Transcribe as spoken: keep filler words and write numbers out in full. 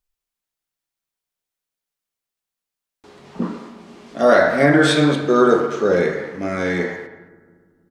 All right, Anderson's Bird of Prey, my